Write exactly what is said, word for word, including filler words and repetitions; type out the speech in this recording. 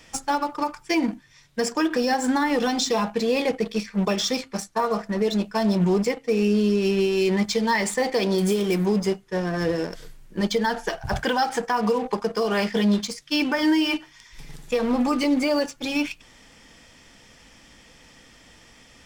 Поставок вакцин. Насколько я знаю, раньше апреля таких больших поставок наверняка не будет. И начиная с этой недели будет э, начинаться, открываться та группа, которая хронические больные. Тем мы будем делать прививки.